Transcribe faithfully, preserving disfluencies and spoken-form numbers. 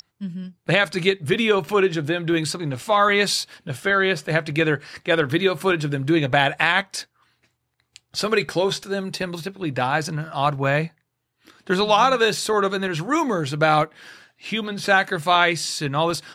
Mm-hmm. They have to get video footage of them doing something nefarious, nefarious. They have to gather, gather video footage of them doing a bad act. Somebody close to them typically dies in an odd way. There's a lot of this sort of, and there's rumors about human sacrifice and all this.